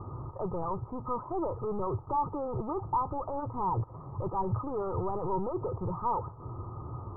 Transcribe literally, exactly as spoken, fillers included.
Avails to prohibit remote stalking with Apple AirTags. It's unclear when it will make it to the House.